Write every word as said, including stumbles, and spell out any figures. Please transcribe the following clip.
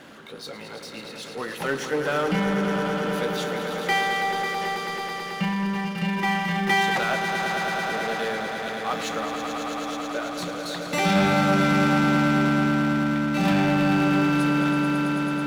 Because, I mean, that's the easiest. Or your third string down, your fifth string down. So that, we're going to do an upstrut. That's it.